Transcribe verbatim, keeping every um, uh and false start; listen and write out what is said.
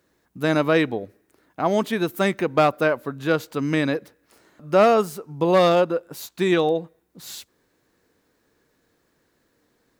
than of Abel. I want you to think about that for just a minute. Does blood still speak?